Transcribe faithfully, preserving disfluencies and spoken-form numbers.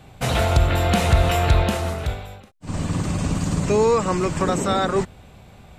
तो हम लोग थोड़ा सा रुक